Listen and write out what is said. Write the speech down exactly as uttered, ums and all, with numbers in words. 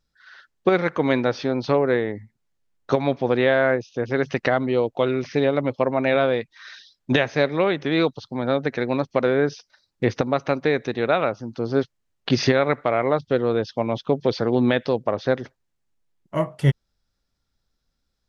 pues recomendación sobre cómo podría este, hacer este cambio, cuál sería la mejor manera de, de hacerlo. Y te digo, pues comentándote que algunas paredes están bastante deterioradas, entonces quisiera repararlas, pero desconozco pues algún método para hacerlo. Ok,